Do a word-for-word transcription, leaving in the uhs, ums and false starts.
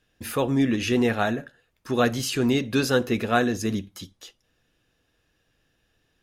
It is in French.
Une formule générale pour additionner deux intégrales elliptiques.